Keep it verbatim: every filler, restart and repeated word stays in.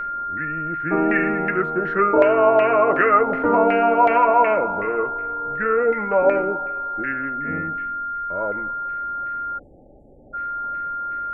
Wie viel es geschlagen habe, genau seh ich an.